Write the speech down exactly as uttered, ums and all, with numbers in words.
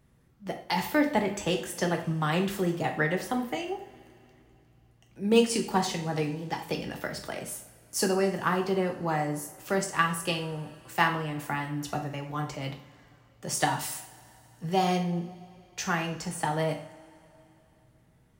the effort that it takes to like mindfully get rid of something makes you question whether you need that thing in the first place. So the way that I did it was first asking family and friends whether they wanted the stuff, then trying to sell it,